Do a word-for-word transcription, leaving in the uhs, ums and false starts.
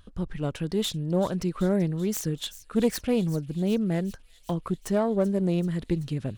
popular tradition nor antiquarian research could explain what the name meant or could tell when the name had been given.